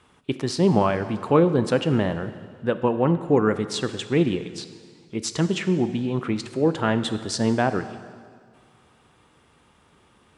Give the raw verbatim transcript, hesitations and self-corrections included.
If the same wire be coiled in such a manner that but one quarter of its surface radiates, its temperature will be increased four times with the same battery.